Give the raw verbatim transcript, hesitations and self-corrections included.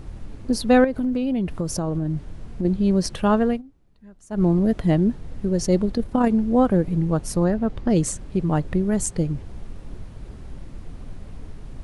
It was very convenient for Solomon, when he was traveling, to have someone with him who was able to find water in whatsoever place he might be resting.